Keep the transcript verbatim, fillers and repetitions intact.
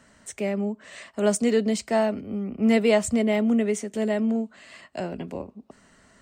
vlastně do dneška nevyjasněnému, nevysvětlenému nebo